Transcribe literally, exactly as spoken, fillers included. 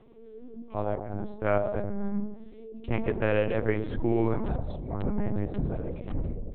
all that kind of stuff. And can't get that at every school, and that's one of the main reasons that I came.